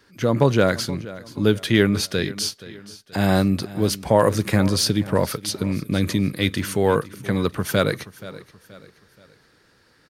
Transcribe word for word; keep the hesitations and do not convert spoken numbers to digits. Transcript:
John Paul Jackson lived here in the States and was part of the Kansas City Prophets in nineteen eighty-four, kind of the prophetic.